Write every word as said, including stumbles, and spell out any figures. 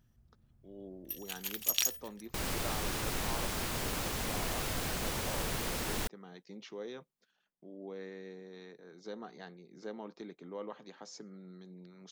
و... ويعني يبقى في حتة نضيفة كده علشان أعرف اجتماعيتين شوية. وزي ما يعني زي ما قلت لك اللي هو الواحد يحسن من